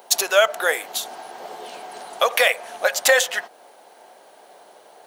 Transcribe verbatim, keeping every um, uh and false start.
to the upgrades. Okay, let's test your